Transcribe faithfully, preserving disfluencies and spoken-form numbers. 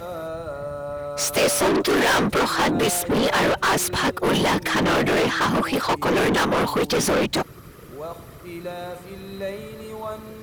ষ্টেচনটো ৰামপ্ৰসাদ বিস্মী আৰু আছফাক উল্লাহ খানৰ দৰে সাহসীসকলৰ নামৰ সৈতে জড়িত।